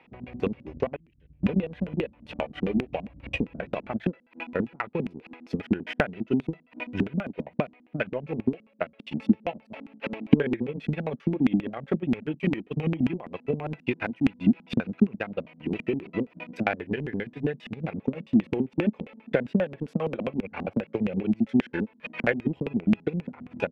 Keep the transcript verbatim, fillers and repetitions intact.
则捕抓鱼人面善变，巧舌如簧，去来小怕事；而大棍子则是善于追踪，人脉广泛，卖庄众多，但脾气暴躁。为人物形象的梳理啊，这部影视剧不同于以往的公安题材剧集，显得更加的有血有肉，在人与人之间情感的关系搜接口，展现的是三位老警察在中年危机之时还如何努力挣扎，在